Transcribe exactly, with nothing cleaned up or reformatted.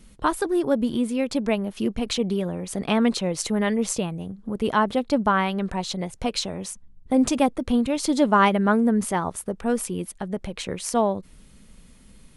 Possibly it would be easier to bring a few picture dealers and amateurs to an understanding with the object of buying impressionist pictures than to get the painters to divide among themselves the proceeds of the pictures sold.